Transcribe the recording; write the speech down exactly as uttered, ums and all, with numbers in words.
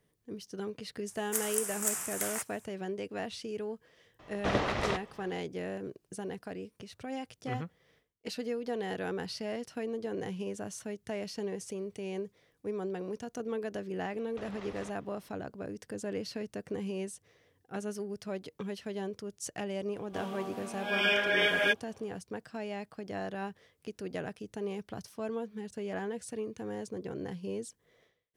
nem is tudom, kis küzdelmei, de hogy például ott volt egy vendégversíró, akinek van egy ö, zenekari kis projektje, uh-huh. és hogy ő ugyanerről mesélt, hogy nagyon nehéz az, hogy teljesen őszintén úgymond megmutatod magad a világnak, de hogy igazából falakba ütközöl, és hogy tök nehéz az az út, hogy, hogy hogyan tudsz elérni oda, hogy igazából meg tudod mutatni, azt meghallják, hogy arra ki tudj alakítani egy platformot, mert hogy jelenleg szerintem ez nagyon nehéz.